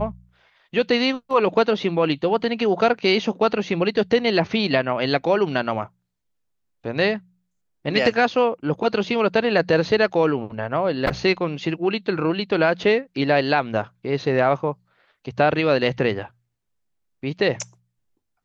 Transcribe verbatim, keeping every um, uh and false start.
Yo te digo los cuatro simbolitos. Vos tenés que buscar que esos cuatro simbolitos estén en la fila, no, en la columna nomás. ¿Entendés? En este Bien. caso, los cuatro símbolos están en la tercera columna, ¿no? La C con circulito, el rulito, la H y la el lambda, que es ese de abajo, que está arriba de la estrella. ¿Viste?